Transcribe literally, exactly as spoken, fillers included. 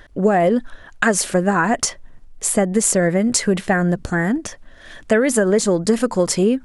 "Well, as for that," said the servant who had found the plant, "there is a little difficulty.